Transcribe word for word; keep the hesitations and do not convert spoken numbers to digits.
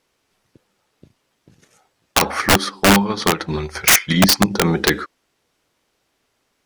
Abflussrohre sollte man verschließen, damit der